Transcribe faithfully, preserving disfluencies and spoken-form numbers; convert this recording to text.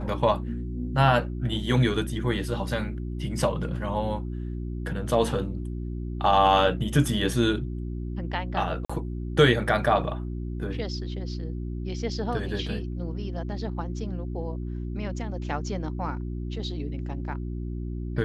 的话，那你拥有的机会也是好像挺少的，然后可能造成啊、呃、你自己也是很尴尬啊、呃，对，很尴尬吧？对，确实确实，有些时候你去对对对。努力了，但是环境如果没有这样的条件的话，确实有点尴尬。